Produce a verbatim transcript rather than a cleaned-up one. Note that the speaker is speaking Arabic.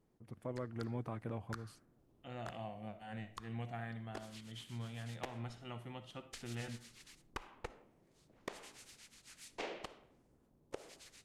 بتتفرج للمتعة كده وخلاص. لا اه يعني للمتعة، يعني ما مش م... يعني اه مثلا لو في ماتشات اللي هي